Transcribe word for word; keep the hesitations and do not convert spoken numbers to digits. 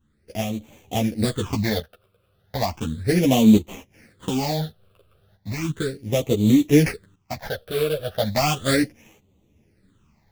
And I'm like a cadet. ولكن helemaal niks. Gewoon weten wat er nu is, accepteren en van daaruit